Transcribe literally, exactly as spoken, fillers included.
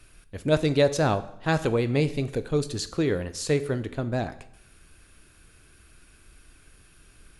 If nothing gets out, Hathaway may think the coast is clear and it's safe for him to come back.